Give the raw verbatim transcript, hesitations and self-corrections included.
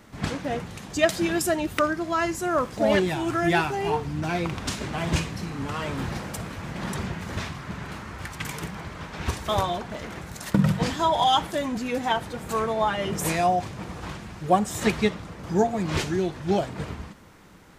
Okay. Do you have to use any fertilizer or plant oh, yeah. food or yeah. anything? Yeah, um, nine, ninety-nine. Oh, okay. And how often do you have to fertilize? Well, once they get growing real good,